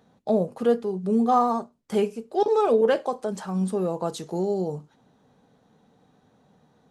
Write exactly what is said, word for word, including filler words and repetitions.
어, 그래도 뭔가 되게 꿈을 오래 꿨던 장소여가지고,